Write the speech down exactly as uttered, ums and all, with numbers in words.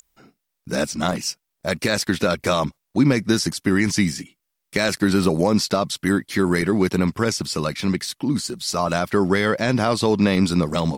That's nice. At Caskers dot com, we make this experience easy. Caskers is a one-stop spirit curator with an impressive selection of exclusive, sought-after, rare, and household names in the realm of